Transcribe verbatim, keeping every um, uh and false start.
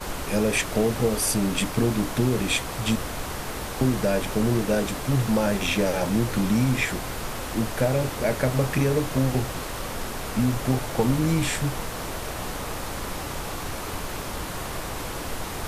elas compram assim de produtores de unidade, comunidade, por mais gerar muito lixo, o cara acaba criando porco. E o porco come lixo.